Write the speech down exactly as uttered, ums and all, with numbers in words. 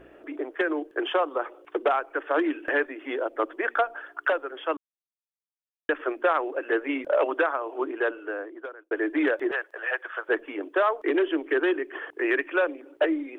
بإمكانه إن شاء الله بعد تفعيل هذه التطبيقة قادر إن شاء الله الهاتف نتاعو الذي اودعه الى الاداره البلديه خلال الهاتف الذكي نتاعو ينجم كذلك يركلامي اي